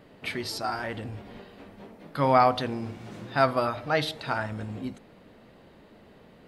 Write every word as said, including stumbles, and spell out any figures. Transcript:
countryside and go out and have a nice time and eat